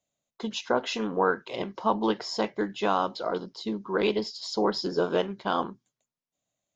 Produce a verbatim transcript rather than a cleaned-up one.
Construction work and public sector jobs are the two greatest sources of income.